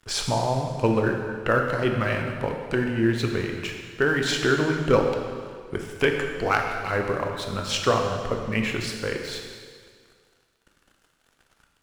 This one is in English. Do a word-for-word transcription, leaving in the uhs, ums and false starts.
A small, alert, dark-eyed man about thirty years of age, very sturdily built, with thick black eyebrows and a strong, pugnacious face.